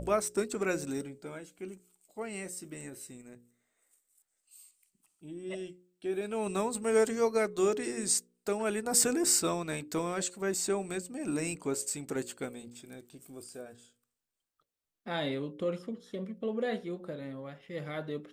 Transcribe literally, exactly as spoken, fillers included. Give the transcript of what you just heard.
bastante o brasileiro, então acho que ele conhece bem assim, né? E querendo ou não, os melhores jogadores estão ali na seleção, né? Então eu acho que vai ser o mesmo elenco, assim, praticamente, né? O que que você acha? Ah, eu torço sempre pelo Brasil, cara. Eu acho errado eu